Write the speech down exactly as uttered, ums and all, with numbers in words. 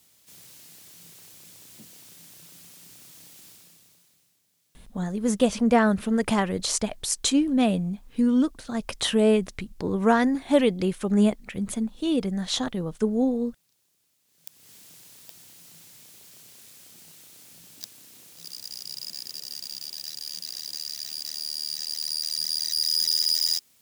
While he was getting down from the carriage steps, two men, who looked like tradespeople, ran hurriedly from the entrance and hid in the shadow of the wall.